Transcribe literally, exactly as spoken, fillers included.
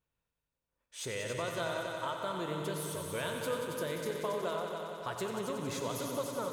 Share बाजार आतां मेरेनच्या सगळ्यांत चड उंचायेचेर पावला हाचेर म्हजो विश्वासच बसना.